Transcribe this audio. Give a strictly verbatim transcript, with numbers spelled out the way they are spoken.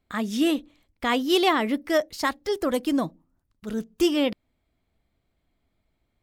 അയ്യേ, കയ്യിലെ അഴുക്ക് ഷർട്ടിൽ തുടയ്ക്കുന്നോ? വൃത്തികേട്.